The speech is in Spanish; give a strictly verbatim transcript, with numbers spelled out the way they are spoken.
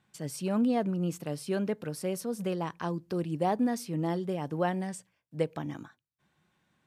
y Administración de Procesos de la Autoridad Nacional de Aduanas de Panamá.